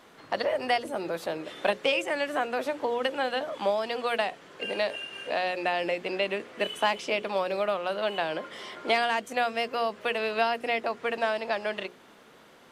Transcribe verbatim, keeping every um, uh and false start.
അതിൽ എന്തായാലും സന്തോഷമുണ്ട്. പ്രത്യേകിച്ച് അതിനൊരു സന്തോഷം കൂടുന്നത് മോനും കൂടെ ഇതിന് എന്താണ് ഇതിൻ്റെ ഒരു ദൃക്സാക്ഷിയായിട്ട് മോനും കൂടെ ഉള്ളത് കൊണ്ടാണ്. ഞങ്ങൾ അച്ഛനും അമ്മയൊക്കെ ഒപ്പിട് വിവാഹത്തിനായിട്ട് ഒപ്പിടുന്ന അവന് കണ്ടുകൊണ്ടിരിക്കും.